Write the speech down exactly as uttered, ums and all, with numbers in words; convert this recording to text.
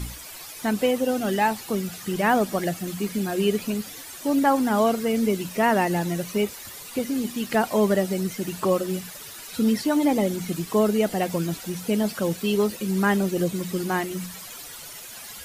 San Pedro Nolasco, inspirado por la Santísima Virgen, funda una orden dedicada a la merced, que significa obras de misericordia. Su misión era la de misericordia para con los cristianos cautivos en manos de los musulmanes.